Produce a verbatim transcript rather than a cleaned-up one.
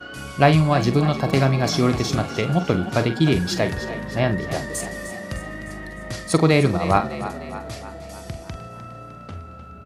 ライオンは自分のたてがみがしおれてしまってもっと立派できれいにしたいと悩んでいたんです。そこでエルマーは